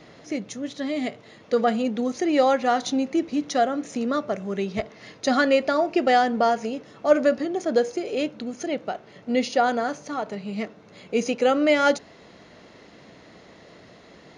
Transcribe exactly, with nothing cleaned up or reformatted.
से जूझ रहे हैं, तो वहीं दूसरी ओर राजनीति भी चरम सीमा पर हो रही है, जहां नेताओं की बयानबाजी और विभिन्न सदस्य एक दूसरे पर निशाना साध रहे हैं। इसी क्रम में आज